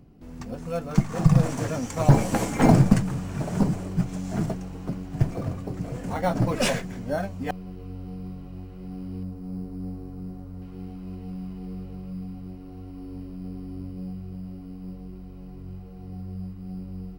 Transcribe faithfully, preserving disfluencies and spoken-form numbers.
Was, was, was, was, I got pushed up. You got it? Yeah.